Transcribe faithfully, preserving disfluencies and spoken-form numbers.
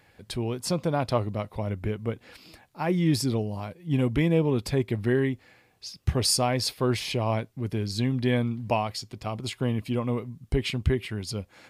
tool. It's something I talk about quite a bit, but I use it a lot. You know, being able to take a very precise first shot with a zoomed in box at the top of the screen. If you don't know what picture in picture is, a